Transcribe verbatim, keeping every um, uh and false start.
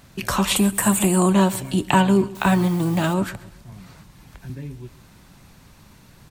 I collio'r cyfle olaf i alw arnyn nhw nawr.